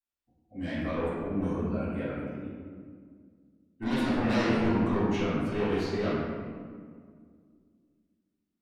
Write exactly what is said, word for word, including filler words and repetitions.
om jag inte hade åkt på med hundar hela mitt liv. Du lyssnar på mig, hundcoachen Fredrik Sten.